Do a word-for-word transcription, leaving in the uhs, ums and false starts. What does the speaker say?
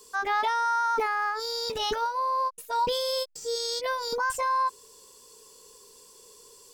わからないでこそび広場所